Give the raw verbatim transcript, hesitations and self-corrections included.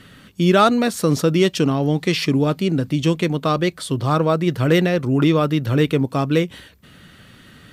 Iran में संसदीय चुनावों के शुरुआती नतीजों के मुताबिक सुधारवादी धड़े ने रूढ़िवादी धड़े के मुकाबले